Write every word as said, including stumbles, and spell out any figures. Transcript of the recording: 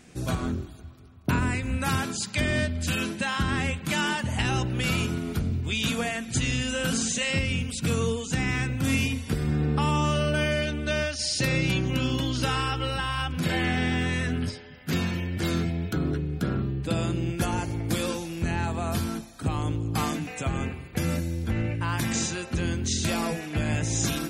I'm not scared to die, God help me. We went to the same schools and we all learned the same rules of lament. The knot will never come undone. Accidents shall mercy